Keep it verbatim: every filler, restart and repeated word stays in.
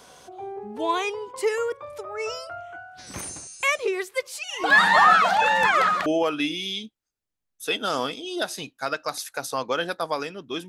One, two, three, and here's the cheese! Ou ali, sei não, e assim, cada classificação agora já tá valendo dois